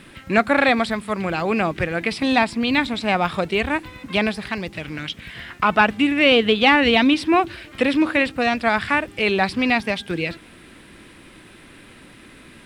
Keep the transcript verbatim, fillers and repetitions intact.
No correremos en Fórmula uno, pero lo que es en las minas, o sea, bajo tierra, ya nos dejan meternos. A partir de, de ya, de ya mismo, tres mujeres podrán trabajar en las minas de Asturias.